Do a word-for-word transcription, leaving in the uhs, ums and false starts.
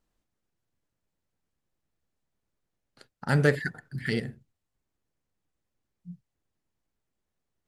عندك حق الحقيقة.